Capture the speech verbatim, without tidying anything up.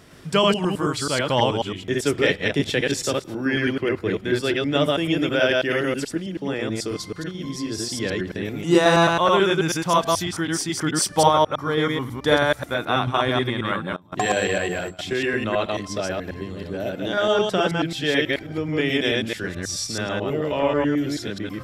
Double reverse psychology. It's okay, I can check this stuff really quickly. There's like nothing in the backyard. It's pretty planned, so it's pretty easy to see everything. Yeah, other than this top secret secret spot grave of death that I'm hiding in right now. Yeah, yeah, yeah. I'm sure you're not inside or anything like that. Now time to check the main entrance. Now, where are you? It's gonna be